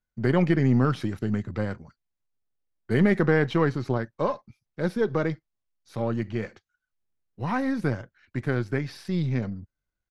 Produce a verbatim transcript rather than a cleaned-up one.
they don't get any mercy if they make a bad one. They make a bad choice, it's like, oh, that's it, buddy. That's all you get. Why is that? Because they see him